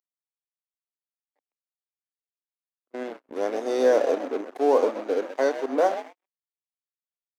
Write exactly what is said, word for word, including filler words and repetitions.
مم. يعني هي ال- القوة ال- الحياة كلها.